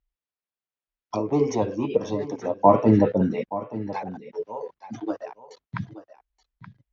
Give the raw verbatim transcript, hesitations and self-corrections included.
El bell jardí presenta una porta independent, amb rodó dovellat.